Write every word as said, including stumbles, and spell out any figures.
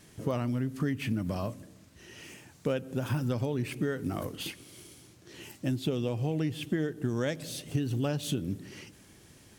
what I'm going to be preaching about, but the, the Holy Spirit knows. And so the Holy Spirit directs his lesson